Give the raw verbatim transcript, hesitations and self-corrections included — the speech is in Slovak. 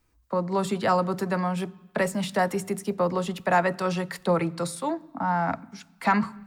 podložiť, alebo teda môže presne štatisticky podložiť práve to, že ktorí to sú a kam